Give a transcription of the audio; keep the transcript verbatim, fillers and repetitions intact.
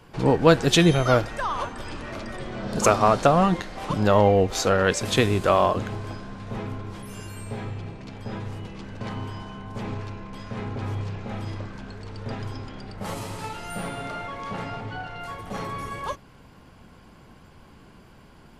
What? What? A chili pepper? It's a hot dog? No, sir. It's a chili dog.